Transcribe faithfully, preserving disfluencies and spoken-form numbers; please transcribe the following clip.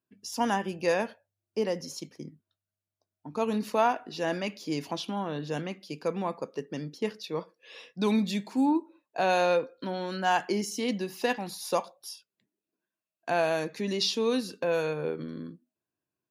sans la rigueur et la discipline. Encore une fois, j'ai un mec qui est, franchement, j'ai un mec qui est comme moi, quoi, peut-être même pire, tu vois. Donc, du coup, euh, on a essayé de faire en sorte euh, que les choses, euh,